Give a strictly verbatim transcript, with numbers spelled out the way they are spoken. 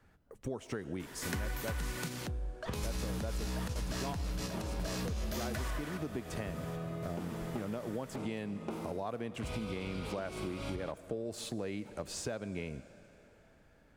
four straight weeks. I mean, that's that's that's a that's a, that's a gauntlet. But guys, let's get into the Big Ten. Um, you know, no, once again, a lot of interesting games last week. We had a full slate of seven games.